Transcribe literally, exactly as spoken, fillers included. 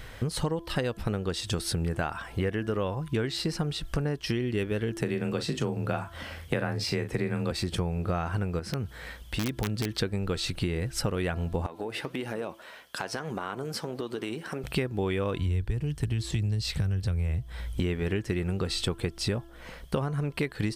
서로 타협하는 것이 좋습니다. 예를 들어 열 시 삼십 분에 주일 예배를 드리는 것이 좋은가, 열한 시에 드리는 것이 좋은가 하는 것은 비본질적인 것이기에 서로 양보하고 협의하여 가장 많은 성도들이 함께 모여 예배를 드릴 수 있는 시간을 정해 예배를 드리는 것이 좋겠지요. 또한 함께 그리스도